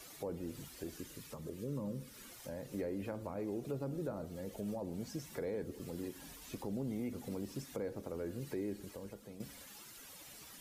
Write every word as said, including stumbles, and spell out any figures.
pode ser se está bom ou não, né? E aí já vai outras habilidades, né? Como o aluno se escreve, como ele se comunica, como ele se expressa através de um texto, então já tem